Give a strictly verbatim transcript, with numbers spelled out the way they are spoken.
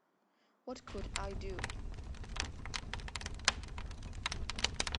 What could I do?